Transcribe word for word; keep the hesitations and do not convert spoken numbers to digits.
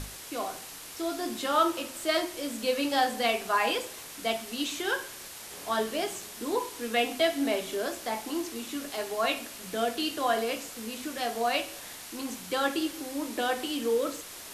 pure. So the germ itself is giving us the advice that we should always do preventive measures. That means we should avoid dirty toilets, we should avoid means dirty food, dirty roads.